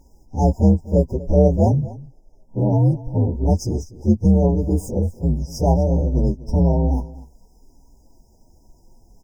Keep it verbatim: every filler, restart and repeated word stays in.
I can't take it over. Right? Unless he's keeping all of this earth from shadow of an eternal life.